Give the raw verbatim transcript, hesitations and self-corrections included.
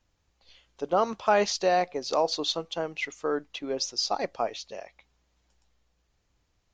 The NumPy stack is also sometimes referred to as the SciPy stack.